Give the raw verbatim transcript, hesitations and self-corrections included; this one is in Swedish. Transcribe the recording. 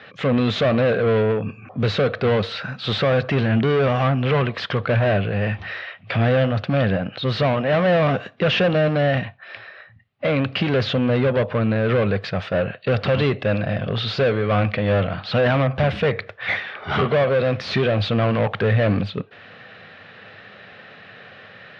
från U S A och besökte oss, så sa jag till henne, du, jag har en Rolex-klocka här, kan man göra något med den? Så sa hon, ja men jag, jag känner en, en kille som jobbar på en Rolex-affär. Jag tar dit den och så ser vi vad han kan göra. Så ja men perfekt. Så gav jag den till syrran, så när hon åkte hem så